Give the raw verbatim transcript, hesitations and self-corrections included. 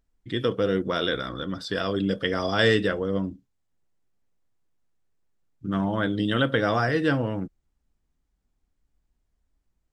Chiquito, pero igual era demasiado y le pegaba a ella, huevón. No, el niño le pegaba a ella, huevón.